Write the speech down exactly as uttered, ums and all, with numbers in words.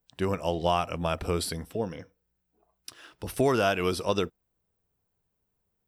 doing a lot of my posting for me. Before that, it was other